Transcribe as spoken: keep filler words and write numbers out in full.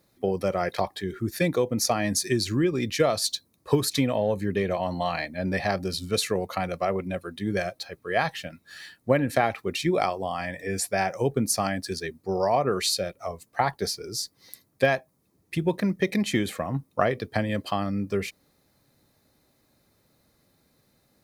people that I talk to who think open science is really just posting all of your data online, and they have this visceral kind of I would never do that type reaction, when in fact what you outline is that open science is a broader set of practices that people can pick and choose from, right, depending upon their